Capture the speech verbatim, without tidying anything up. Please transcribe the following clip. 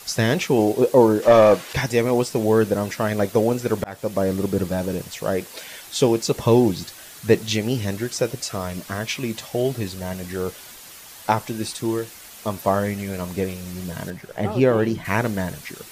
substantial, or uh, God damn it, what's the word that I'm trying? Like the ones that are backed up by a little bit of evidence, right? So it's supposed that Jimi Hendrix at the time actually told his manager, after this tour, I'm firing you and I'm getting a new manager. And oh, he already had a manager.